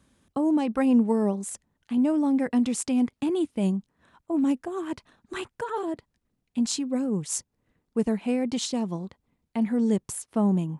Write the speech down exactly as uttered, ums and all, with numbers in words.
Oh, my brain whirls. I no longer understand anything. Oh, my God, my God. And she rose, with her hair disheveled and her lips foaming.